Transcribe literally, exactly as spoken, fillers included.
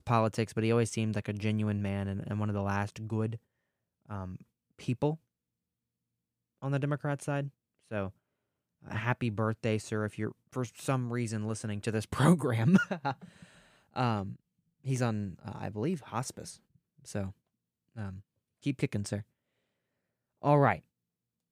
politics, but he always seemed like a genuine man and, and one of the last good um, people on the Democrat side. So, uh, happy birthday, sir, if you're for some reason listening to this program. um, he's on, uh, I believe, hospice. So, um, keep kicking, sir. All right.